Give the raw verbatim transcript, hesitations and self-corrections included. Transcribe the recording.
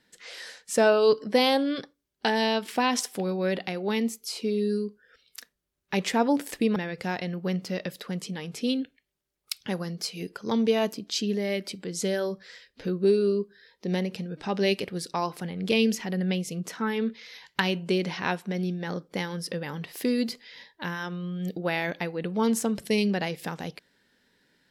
So then, uh, fast forward, I went to, I traveled through America in winter of twenty nineteen. I went to Colombia, to Chile, to Brazil, Peru, Dominican Republic. It was all fun and games, had an amazing time. I did have many meltdowns around food, um, where I would want something, but I felt like